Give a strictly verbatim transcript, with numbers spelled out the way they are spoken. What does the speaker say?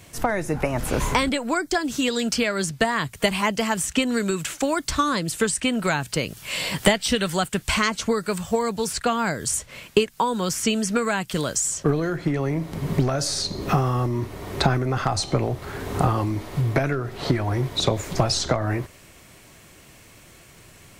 as far as advances. And it worked on healing Tiara's back that had to have skin removed four times for skin grafting. That should have left a patchwork of horrible scars. It almost seems miraculous. Earlier healing, less um, time in the hospital, um, better healing, so less scarring.